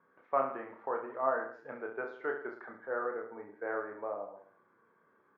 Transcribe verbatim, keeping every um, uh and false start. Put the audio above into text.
Funding for the arts in the district is comparatively very low.